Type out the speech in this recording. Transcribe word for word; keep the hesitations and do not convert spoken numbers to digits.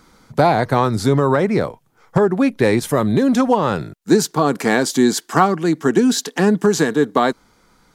Back on Zoomer Radio. Heard weekdays from noon to one. This podcast is proudly produced and presented by